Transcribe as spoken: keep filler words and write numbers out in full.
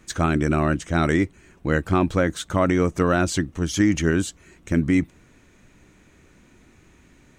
its kind in Orange County, where complex cardiothoracic procedures can be